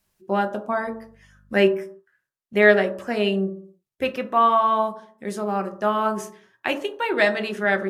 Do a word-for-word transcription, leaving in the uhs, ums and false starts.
people at the park. Like, they're like playing pickleball. There's a lot of dogs. I think my remedy for everything